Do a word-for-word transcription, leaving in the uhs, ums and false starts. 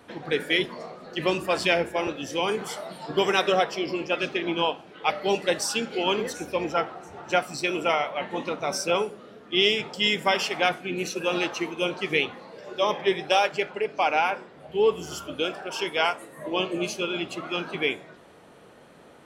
com o prefeito, que vamos fazer a reforma dos ônibus. O governador Ratinho Júnior já determinou a compra de cinco ônibus, que estamos já, já fizemos a, a contratação e que vai chegar para o início do ano letivo do ano que vem. Então a prioridade é preparar todos os estudantes para chegar no início do ano letivo do ano que vem.